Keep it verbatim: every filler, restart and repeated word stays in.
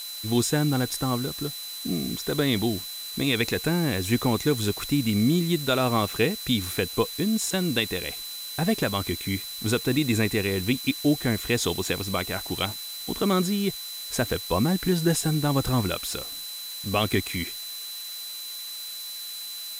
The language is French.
Vos scènes dans la petite enveloppe, là, hum, c'était bien beau. Mais avec le temps, ce vieux compte-là vous a coûté des milliers de dollars en frais, puis vous ne faites pas une scène d'intérêt. Avec la Banque Q, vous obtenez des intérêts élevés et aucun frais sur vos services bancaires courants. Autrement dit, ça fait pas mal plus de scènes dans votre enveloppe, ça. Banque Q.